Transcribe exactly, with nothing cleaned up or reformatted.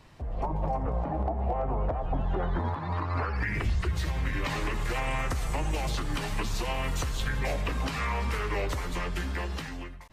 on a silver platter, half a second. Like me, they tell me I'm a god. I'm lost in the facade, six feet off the ground at all times. I think I'm feeling